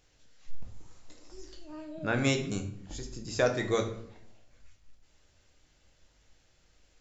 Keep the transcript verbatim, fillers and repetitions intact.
намедни шестидесятый год